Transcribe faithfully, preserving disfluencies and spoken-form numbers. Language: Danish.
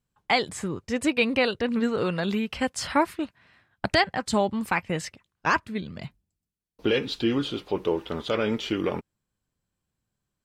altid, det er til gengæld den vidunderlige kartoffel. Og den er Torben faktisk ret vild med. Blandt stivelsesprodukterne, så er der ingen tvivl om,